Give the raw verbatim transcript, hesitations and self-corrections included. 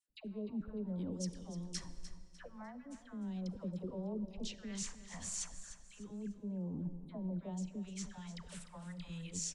It was cold. From inside of the old picturesqueness, the old room, and the grassy wayside of former days.